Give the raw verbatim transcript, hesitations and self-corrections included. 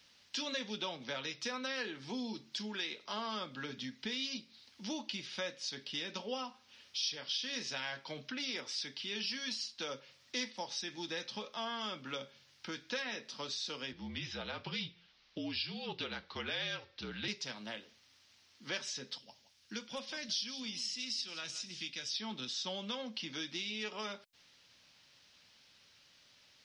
Tournez-vous donc vers l'Éternel, vous, tous les humbles du pays, vous qui faites ce qui est droit, cherchez à accomplir ce qui est juste, efforcez-vous d'être humble, peut-être serez-vous mis à l'abri au jour de la colère de l'Éternel. Verset trois. Le prophète joue ici sur la signification de son nom qui veut dire